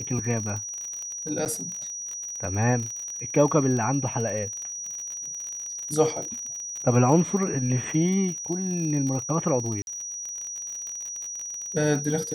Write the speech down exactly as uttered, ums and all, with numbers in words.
الغابة؟ الأسد. تمام. الكوكب اللي عنده حلقات؟ زحل. طب العنصر اللي فيه كل المركبات العضوية؟ آه، اديني اختيار.